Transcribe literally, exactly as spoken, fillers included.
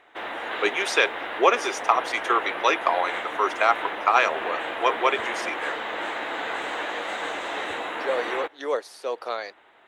But you said, what is this topsy-turvy play calling in the first half from Kyle? What what, what did you see there? Joe, you are, you are so kind.